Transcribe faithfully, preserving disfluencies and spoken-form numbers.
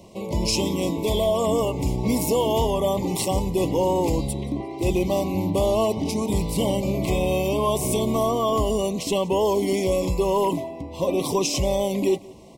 گوشه دلم میذارم خنده هات، دل من بد جوری تنگه واسه من شبای یلدا حال خوش رنگ